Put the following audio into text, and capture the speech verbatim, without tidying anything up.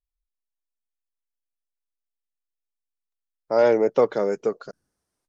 A ver, me toca, me toca.